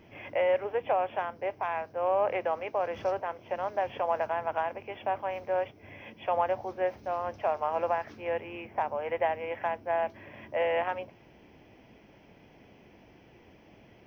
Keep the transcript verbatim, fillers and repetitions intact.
روز چهارشنبه فردا ادامه بارش‌ها رو همچنان در شمال غرب و غرب کشور خواهیم داشت. شمال خوزستان، چهارمحال و بختیاری، سواحل دریای خزر، همین